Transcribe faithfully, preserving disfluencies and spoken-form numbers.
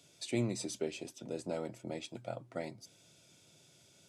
Extremely suspicious that there's no information about brains.